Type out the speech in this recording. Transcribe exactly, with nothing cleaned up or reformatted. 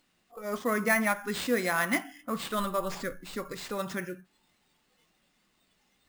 Freud'den yaklaşıyor yani. Yok işte onun babası yok, yok işte onun çocuk